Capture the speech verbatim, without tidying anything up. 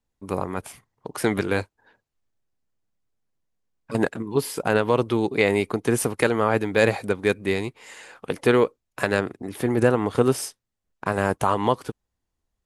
ده عامة، اقسم بالله. انا بص، انا برضو يعني كنت لسه بتكلم مع واحد امبارح ده بجد يعني. قلت له انا الفيلم ده لما خلص انا تعمقت